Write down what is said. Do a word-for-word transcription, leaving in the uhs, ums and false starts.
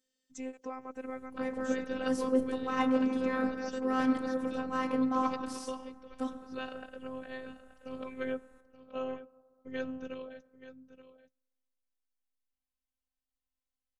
যেহেতু আমাদের বাগান with the wagon gear, run over the wagon box.